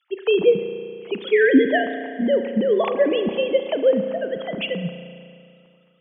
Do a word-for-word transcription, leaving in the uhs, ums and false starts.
Succeeded. Secure the desk. Nuke no longer maintain its equivalent of attention.